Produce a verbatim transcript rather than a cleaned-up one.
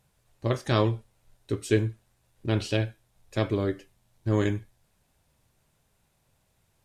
Porthcawl, dwpsyn, nantlle, tabloid, nhywyn